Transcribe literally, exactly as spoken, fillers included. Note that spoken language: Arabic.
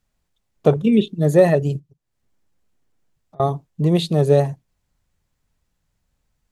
طب دي مش نزاهة دي. اه دي مش نزاهة.